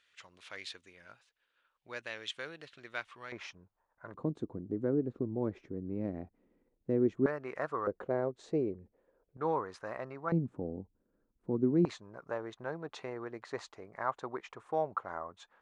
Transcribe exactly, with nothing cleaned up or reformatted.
on the face of the earth, where there is very little evaporation, and consequently very little moisture in the air, there is rarely ever a cloud seen, nor is there any rainfall, for the reason that there is no material existing out of which to form clouds,